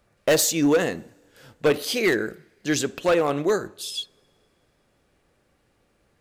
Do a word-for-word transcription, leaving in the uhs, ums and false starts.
S U N. But here, there's a play on words.